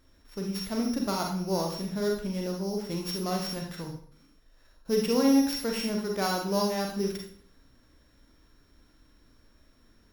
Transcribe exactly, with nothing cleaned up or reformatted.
for his coming to Barton was, in her opinion, of all things, the most natural. Her joy and expression of regard long outlived